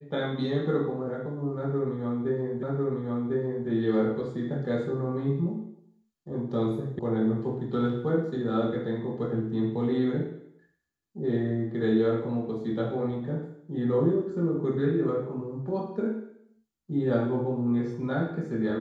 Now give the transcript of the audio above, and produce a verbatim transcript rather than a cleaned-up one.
También, pero como era como una reunión de, una reunión de, de llevar cositas que hace uno mismo, entonces ponerle un poquito de esfuerzo y dado que tengo pues el tiempo libre, eh, quería llevar como cositas únicas y lo único que se me ocurrió es llevar como un postre y algo como un snack que sería